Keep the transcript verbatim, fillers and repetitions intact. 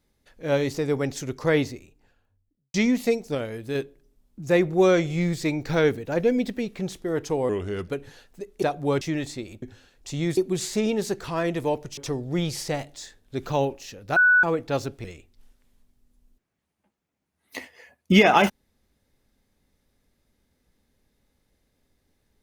uh, you say they went sort of crazy. Do you think, though, that they were using COVID? I don't mean to be conspiratorial here, but th that opportunity to use it was seen as a kind of opportunity to reset the culture. That's how it does appear. Yeah, I